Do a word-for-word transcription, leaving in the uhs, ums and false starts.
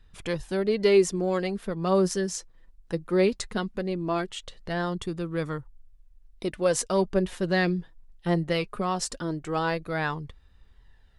After thirty days' mourning for Moses, the great company marched down to the river. It was opened for them, and they crossed on dry ground.